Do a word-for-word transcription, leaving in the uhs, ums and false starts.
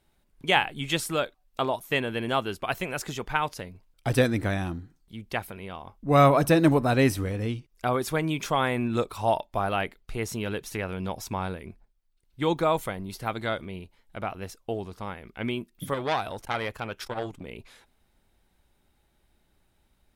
Yeah, you just look a lot thinner than in others, but I think that's because you're pouting. I don't think I am. You definitely are. Well, I don't know what that is, really. Oh, it's when you try and look hot by, like, piercing your lips together and not smiling. Your girlfriend used to have a go at me about this all the time. I mean, for a while, Talia kind of trolled me.